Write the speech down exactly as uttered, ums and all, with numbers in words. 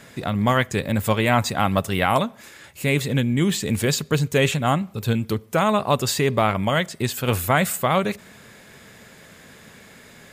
aan markten en een variatie aan materialen, geven ze in hun nieuwste investor presentation aan dat hun totale adresseerbare markt is vervijfvoudigd